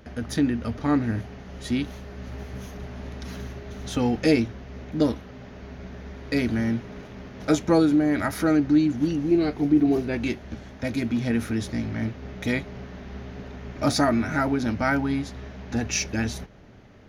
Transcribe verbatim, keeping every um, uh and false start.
attended upon her. See? So, hey, look. Hey, man. Us brothers, man, I firmly believe we we not gonna be the ones that get that get beheaded for this thing, man. Okay? Us out in the highways and byways, that that's